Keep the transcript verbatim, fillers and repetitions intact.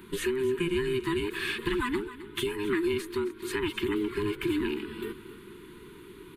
¿Sabes de teoría editoria? Pero bueno, ¿quién es esto? ¿Sabes que nunca escriben?